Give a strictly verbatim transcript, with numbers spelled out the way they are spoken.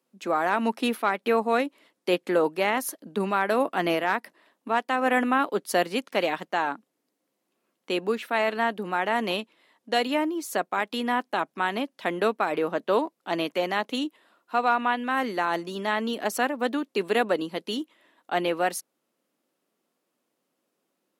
જ્વાળામુખી ફાટ્યો હોય તેટલો ગેસ, ધુમાડો અને રાખ વાતાવરણમાં ઉત્સર્જિત કર્યા હતા. તે બુશફાયરના ધુમાડાને દરિયાની સપાટીના તાપમાને ઠંડો પાડ્યો હતો અને તેનાથી હવામાનમાં લા નીનાની અસર વધુ તીવ્ર બની હતી અને વર્ષ